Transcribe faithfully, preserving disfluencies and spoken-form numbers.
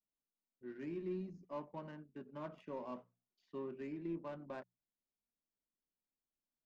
Reilly's opponent did not show up, so Reilly won by